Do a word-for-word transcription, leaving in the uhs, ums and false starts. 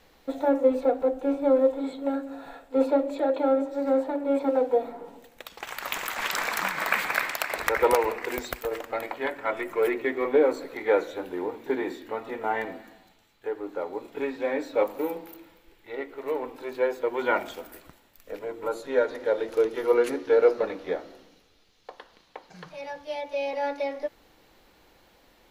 दुईशो पच्चीस उनत्रिश दुईशो अठावीस दुईशो नब्बे उनतीस परीक्षा खाली कहीकि गले शिखिक उनतीस ट्वेंटी नाइन टेबल था उनतीस जाए सब एक रु उनतीस जाए सब जानते एवं प्लस आज काली कहीकि गले तेरह परीक्षा तेरह तेरह